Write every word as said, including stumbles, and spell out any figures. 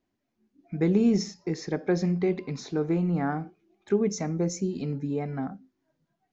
Belize is represented in Slovenia through its embassy in Vienna.